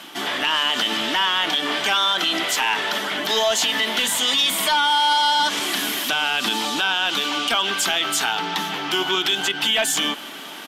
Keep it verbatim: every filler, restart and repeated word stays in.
나는 나는 견인차 무엇이든 들 수 있어. 나는 나는 경찰차 누구든지 피할 수